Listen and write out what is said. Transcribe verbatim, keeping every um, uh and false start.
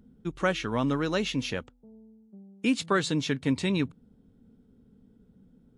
pressure on the relationship. Each person should continue